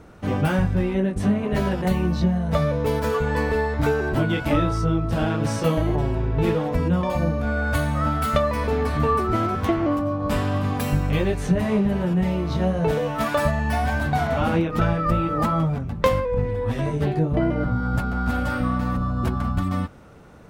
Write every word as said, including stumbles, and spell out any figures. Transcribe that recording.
You might be entertaining an angel when you give some time to someone you don't know. Entertaining an angel, oh, you might meet one anywhere you go.